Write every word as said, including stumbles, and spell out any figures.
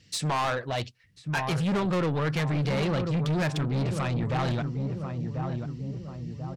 smart, like smart. If you don't go to work every day, like you do have to redefine your value. Redefine your value. Redefine your value.